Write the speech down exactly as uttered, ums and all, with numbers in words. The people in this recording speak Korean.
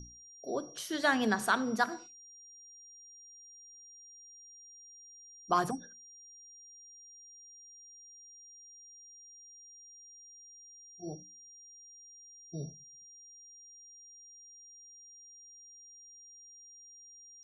고추장이나 쌈장? 맞아? 어, 어.